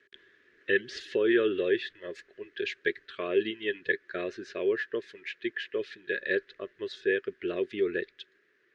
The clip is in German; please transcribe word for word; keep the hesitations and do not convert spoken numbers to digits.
Elmsfeuer leuchten aufgrund der Spektrallinien der Gase Sauerstoff und Stickstoff in der Erdatmosphäre blau-violett.